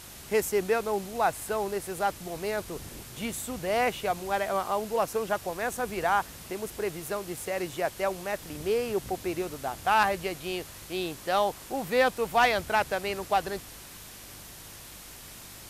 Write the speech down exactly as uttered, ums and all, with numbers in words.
recebendo a ondulação nesse exato momento de sudeste, a, a ondulação já começa a virar, temos previsão de séries de até um metro e meio por período da tarde, Edinho, e então o vento vai entrar também no quadrante